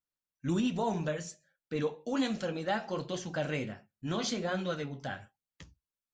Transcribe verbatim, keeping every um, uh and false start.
Louis Bombers, pero una enfermedad cortó su carrera, no llegando a debutar.